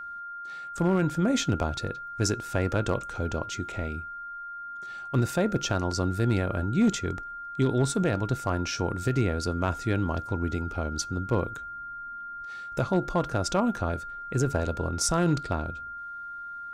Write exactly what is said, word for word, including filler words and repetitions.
For more information about it, visit faber dot co dot U K. On the Faber channels on Vimeo and YouTube, you'll also be able to find short videos of Matthew and Michael reading poems from the book. The whole podcast archive is available on SoundCloud.